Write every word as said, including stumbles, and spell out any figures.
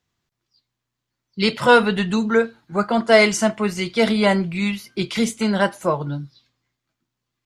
L'épreuve de double voit quant à elle s'imposer Kerry-Anne Guse et Christine Radford.